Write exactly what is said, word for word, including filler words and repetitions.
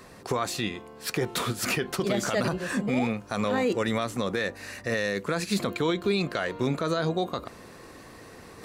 詳しい助っ人助っ人というかな、ね、うん、あの、はい、おりますので、えー、倉敷市の教育委員会文化財保護課